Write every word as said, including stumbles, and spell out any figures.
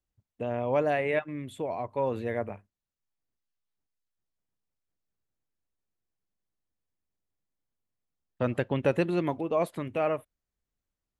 ده ولا ايام سوق عكاظ يا جدع. فانت كنت هتبذل مجهود اصلا تعرف.